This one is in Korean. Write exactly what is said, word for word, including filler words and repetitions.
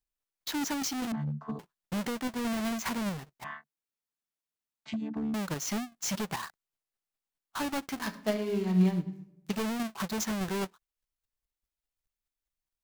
충성심이 많고 믿어도 볼 만한 사람이었다. 뒤에 보이는 것은 지게다. 헐버트 박사에 의하면 지게는 구조상으로